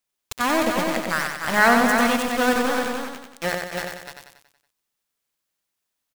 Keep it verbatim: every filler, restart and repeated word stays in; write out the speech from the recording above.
tired of it and are almost ready to throw it away.